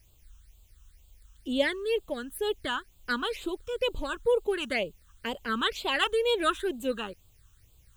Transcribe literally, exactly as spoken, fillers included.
ইয়ান্নির কন্সার্টটা আমায় শক্তিতে ভরপুর করে দেয় আর আমার সারাদিনের রসদ জোগায়।